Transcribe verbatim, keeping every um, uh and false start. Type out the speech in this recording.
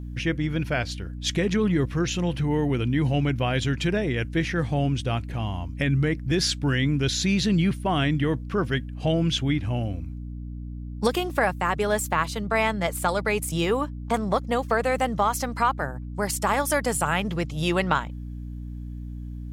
Ship even faster. Schedule your personal tour with a new home advisor today at Fisher Homes dot com and make this spring the season you find your perfect home sweet home. Looking for a fabulous fashion brand that celebrates you? Then look no further than Boston Proper, where styles are designed with you in mind.